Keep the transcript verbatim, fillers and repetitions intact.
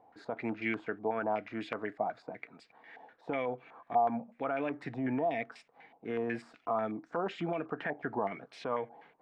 sucking juice or blowing out juice every five seconds. So um, what I like to do next is, um, first you want to protect your grommets. So